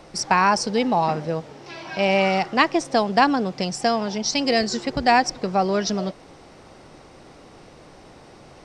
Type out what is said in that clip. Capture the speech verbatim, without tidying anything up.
espaço do imóvel. É, na questão da manutenção, a gente tem grandes dificuldades, porque o valor de manutenção